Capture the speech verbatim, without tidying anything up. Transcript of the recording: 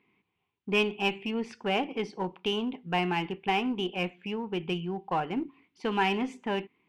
Then F U square is obtained by multiplying the F U with the U column. So minus thirty